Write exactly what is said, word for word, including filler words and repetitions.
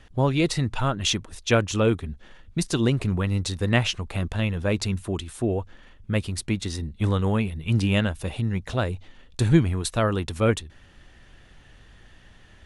While yet in partnership with Judge Logan, Mister Lincoln went into the national campaign of eighteen forty-four, making speeches in Illinois and Indiana for Henry Clay, to whom he was thoroughly devoted.